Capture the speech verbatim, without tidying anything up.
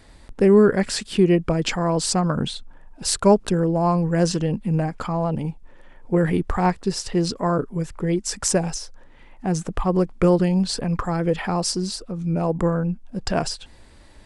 They were executed by Charles Summers, a sculptor long resident in that colony, where he practiced his art with great success, as the public buildings and private houses of Melbourne attest.